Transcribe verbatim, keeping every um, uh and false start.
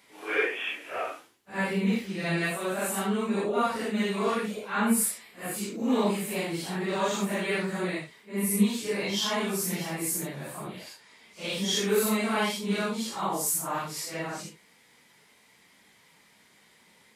Die Mitglieder in der Vollversammlung beobachtet Melchior die Angst, dass die UNO gefährlich an Bedeutung verlieren könne, wenn sie nicht ihre Entscheidungsmechanismen reformiert. Technische Lösungen reichen jedoch nicht aus, warnt der Vatikan.